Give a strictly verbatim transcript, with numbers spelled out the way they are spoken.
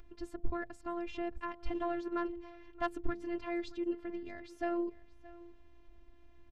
to support a scholarship at ten dollars a month. That supports an entire student for the year. So